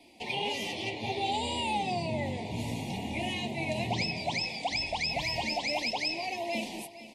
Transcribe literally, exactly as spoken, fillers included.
Grabe yun. Grabe. What a way to